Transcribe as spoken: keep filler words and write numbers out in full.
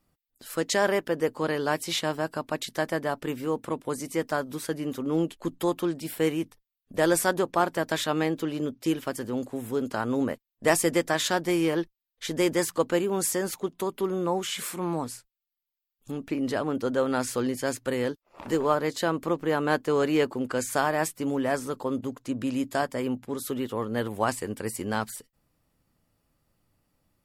Făcea repede corelații și avea capacitatea de a privi o propoziție tradusă dintr-un unghi cu totul diferit, de a lăsa deoparte atașamentul inutil față de un cuvânt anume, de a se detașa de el și de a-i descoperi un sens cu totul nou și frumos. Împingeam întotdeauna solnița spre el, deoarece am propria mea teorie cum că sarea stimulează conductibilitatea impulsurilor nervoase între sinapse.